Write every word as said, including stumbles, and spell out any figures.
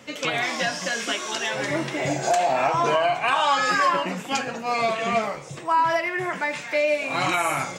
The Karen just because, like, whatever. Okay. Oh, oh, you fucking ball. Wow, that even hurt my face. Uh.